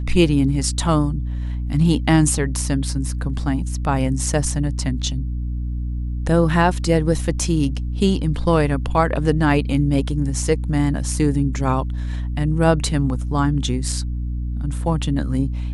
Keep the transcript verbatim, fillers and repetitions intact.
pity in his tone, and he answered Simpson's complaints by incessant attention. Though half dead with fatigue, he employed a part of the night in making the sick man a soothing draught and rubbed him with lime juice. Unfortunately,